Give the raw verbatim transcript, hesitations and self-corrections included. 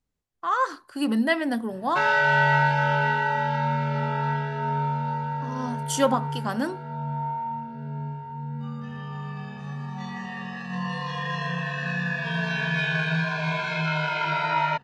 아, 그게 맨날 맨날 그런 거야? 아, 쥐어받기 가능?